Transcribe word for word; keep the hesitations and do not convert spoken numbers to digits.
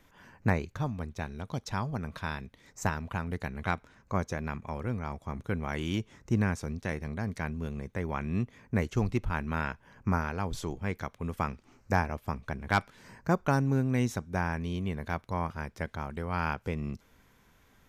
ในค่ำวันจันทร์แล้วก็เช้าวันอังคารสามครั้งด้วยกันนะครับก็จะนำเอาเรื่องราวความเคลื่อนไหวที่น่าสนใจทางด้านการเมืองในไต้หวันในช่วงที่ผ่านมามาเล่าสู่ให้กับคุณผู้ฟังได้รับฟังกันนะครับครับการเมืองในสัปดาห์นี้เนี่ยนะครับก็อาจจะกล่าวได้ว่าเป็น